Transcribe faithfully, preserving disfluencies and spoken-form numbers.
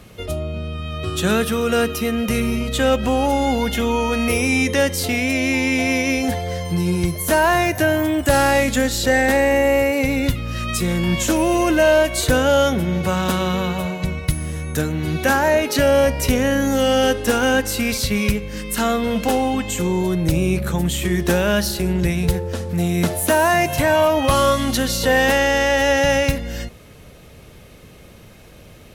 遮住了天地，遮不住你的情，你在等待着谁？建筑了城堡，等待着天鹅的气息，藏不住你空虚的心灵。你在眺望着谁？